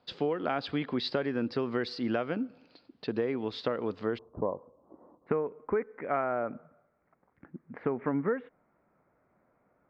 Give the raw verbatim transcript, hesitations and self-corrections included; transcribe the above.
four. Last week we studied until verse eleven. Today we'll start with verse twelve. So quick, uh, so from verse